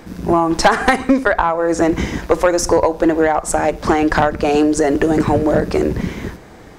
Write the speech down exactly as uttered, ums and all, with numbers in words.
long time for hours, and before the school opened we were outside playing card games and doing homework and